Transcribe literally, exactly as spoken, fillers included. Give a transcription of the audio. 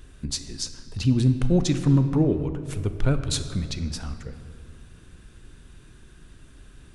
is that he was imported from abroad for the purpose of committing this outro.